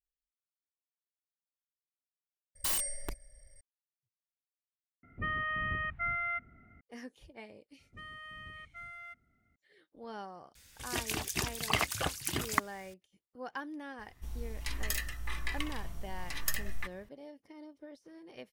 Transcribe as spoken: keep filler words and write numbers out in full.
Okay. Well, I I don't feel like well, I'm not here like I'm not that conservative kind of person. If